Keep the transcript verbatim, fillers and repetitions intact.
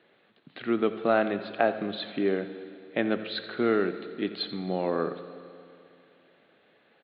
through the planet's atmosphere and obscured its more